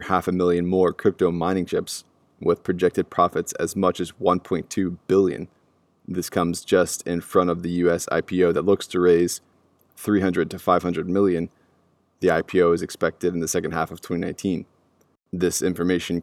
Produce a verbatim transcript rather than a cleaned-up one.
half a million more crypto mining chips, with projected profits as much as one point two billion dollars. This comes just in front of the U S I P O that looks to raise three hundred to five hundred million dollars. The I P O is expected in the second half of twenty nineteen. This information